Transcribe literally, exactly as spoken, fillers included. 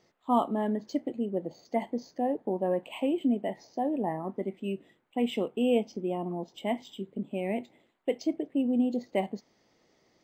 heart murmurs, typically with a stethoscope, although occasionally they're so loud that if you place your ear to the animal's chest you can hear it, but typically we need a stethoscope